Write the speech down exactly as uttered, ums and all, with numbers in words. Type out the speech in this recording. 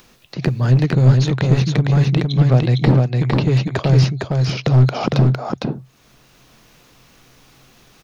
Die Gemeinde gehört zur Kirchengemeinde Iwanek im Kirchenkreis Stargard.